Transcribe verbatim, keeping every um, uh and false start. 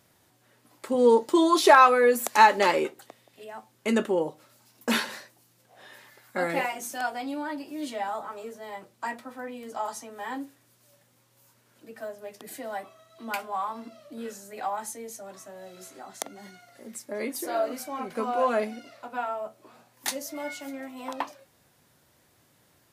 Pool pool showers at night. Yep. In the pool. All okay, right. So then you want to get your gel. I'm using, I prefer to use Aussie Men because it makes me feel like my mom uses the Aussie, so I decided to use the Aussie Men. It's very true. So you just want to put good boy. about this much on your hand.